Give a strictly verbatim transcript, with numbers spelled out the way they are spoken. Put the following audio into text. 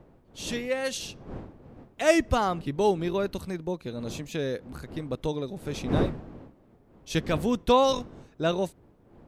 שיש אי פעם. כי בואו, מי רואה תוכנית בוקר? אנשים שמחכים בתור לרופא שיניים? שקבעו תור לרופא...